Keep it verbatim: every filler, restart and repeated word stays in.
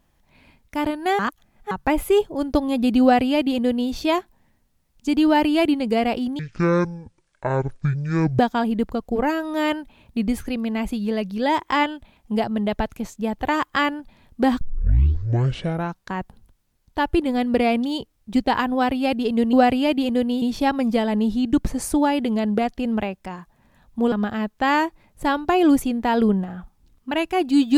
Karena apa sih untungnya jadi waria di Indonesia? Jadi waria di negara ini kan artinya bakal hidup kekurangan, didiskriminasi gila-gilaan, nggak mendapat kesejahteraan, bahkan masyarakat. Tapi dengan berani, jutaan waria di Indonesia, waria di Indonesia menjalani hidup sesuai dengan batin mereka. Mulai Mata sampai Lucinta Luna. Mereka jujur